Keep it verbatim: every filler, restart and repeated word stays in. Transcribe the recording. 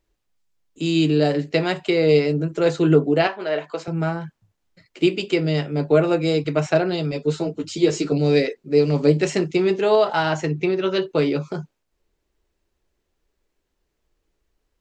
Y la- el tema es que dentro de sus locuras, una de las cosas más creepy que me, me acuerdo que, que pasaron, eh, me puso un cuchillo así como de, de unos veinte centímetros a centímetros del cuello.